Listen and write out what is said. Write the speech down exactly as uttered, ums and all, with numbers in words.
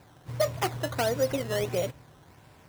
The cars look is really good.